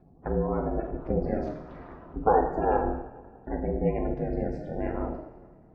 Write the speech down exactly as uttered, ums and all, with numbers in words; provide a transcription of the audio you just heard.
I'm more of an enthusiast, but uh, I think being an enthusiast may not